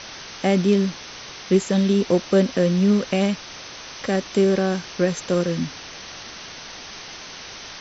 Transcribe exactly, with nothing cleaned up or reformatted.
Adil recently opened a new Air Karthira restaurant.